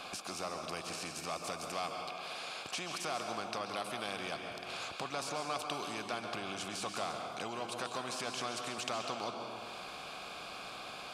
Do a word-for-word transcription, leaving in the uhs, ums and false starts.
za rok dvetisícdvadsaťdva. Čím chce argumentovať rafinéria? Podľa Slovnaftu je daň príliš vysoká. Európska komisia členským štátom od